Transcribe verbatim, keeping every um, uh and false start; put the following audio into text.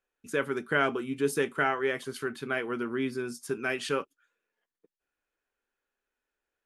except for the crowd. But you just said crowd reactions for tonight were the reasons tonight's show.